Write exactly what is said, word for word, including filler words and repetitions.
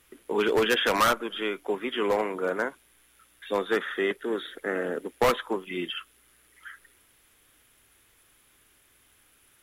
hoje, hoje é chamado de Covid longa, né? São os efeitos é, do pós-Covid.